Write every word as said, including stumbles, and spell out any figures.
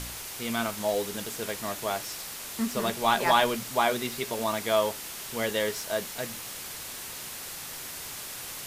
the amount of mold in the Pacific Northwest. Mm-hmm. So like why yeah. why would why would these people want to go where there's a, a